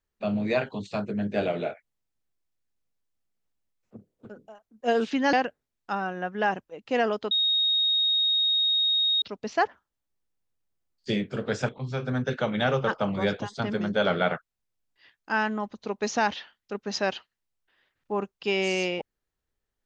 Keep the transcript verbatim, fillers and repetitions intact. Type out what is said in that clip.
tartamudear constantemente al hablar. Al final, al hablar, ¿qué era lo otro? ¿Tropezar? Sí, tropezar constantemente al caminar o Ah, tartamudear constantemente al constantemente. hablar. Ah, no, pues tropezar, tropezar, porque